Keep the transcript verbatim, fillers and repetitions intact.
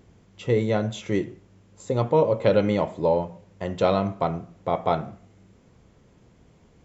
Chay Yan Street Singapore Academy of Law and Jalan Papan